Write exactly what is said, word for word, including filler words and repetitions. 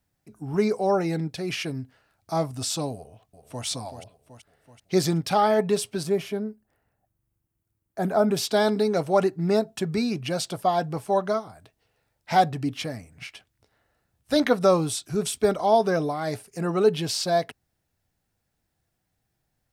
reorientation of the soul for Saul. His entire disposition and understanding of what it meant to be justified before God had to be changed. Think of those who've spent all their life in a religious sect